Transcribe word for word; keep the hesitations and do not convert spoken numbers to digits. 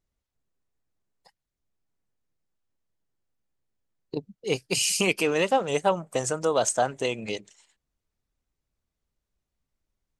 Es que, que me deja, me deja pensando bastante en el,